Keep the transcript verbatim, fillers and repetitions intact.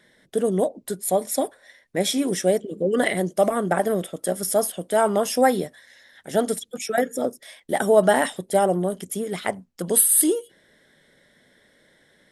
حط له نقطه صلصه، ماشي، وشويه مكرونه. يعني طبعا بعد ما بتحطيها في الصلصه تحطيها على النار شويه عشان تطلب شويه صلصه. لا، هو بقى حطيها على النار كتير لحد، بصي،